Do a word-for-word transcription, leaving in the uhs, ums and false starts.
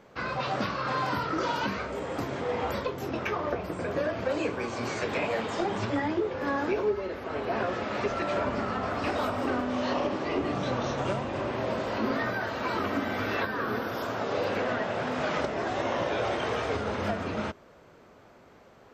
But there are plenty of reasons to dance. That's right, huh? The only way to find out is to try. Come on.